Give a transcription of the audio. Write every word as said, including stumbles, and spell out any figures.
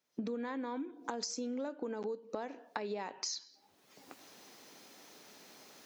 Donà nom al cingle conegut per aiats.